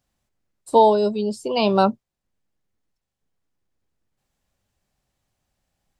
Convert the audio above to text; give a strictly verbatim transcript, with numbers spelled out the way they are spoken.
Foi, eu vi no cinema.